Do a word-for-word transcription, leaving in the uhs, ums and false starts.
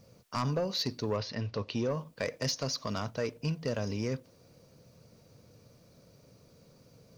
Ambaŭ situas en Tokio kaj estas konataj interalie